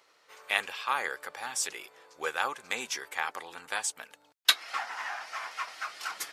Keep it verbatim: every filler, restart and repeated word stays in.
and higher capacity without major capital investment.